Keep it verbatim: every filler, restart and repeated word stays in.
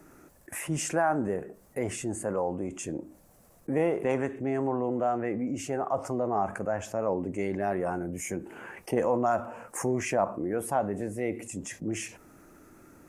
fişlendi eşcinsel olduğu için. Ve devlet memurluğundan ve bir iş yerine atılan arkadaşlar oldu. Geyler yani düşün. Ki onlar fuhuş yapmıyor. Sadece zevk için çıkmış.